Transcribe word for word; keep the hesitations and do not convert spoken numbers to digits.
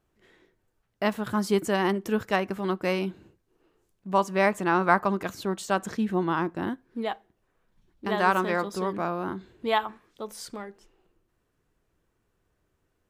even gaan zitten en terugkijken van oké, okay, wat werkt er nou en waar kan ik echt een soort strategie van maken? Ja. En ja, daar dan weer op doorbouwen. Zin. Ja, dat is smart.